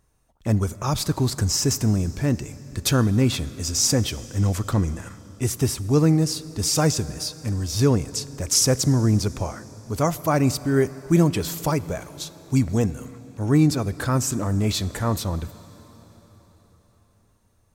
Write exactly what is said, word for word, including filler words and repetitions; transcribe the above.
And with obstacles consistently impending, determination is essential in overcoming them. It's this willingness, decisiveness, and resilience that sets Marines apart. With our fighting spirit, we don't just fight battles, we win them. Marines are the constant our nation counts on to